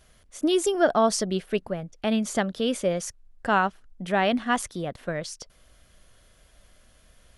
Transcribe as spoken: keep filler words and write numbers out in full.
Sneezing will also be frequent and in some cases, cough, dry and husky at first.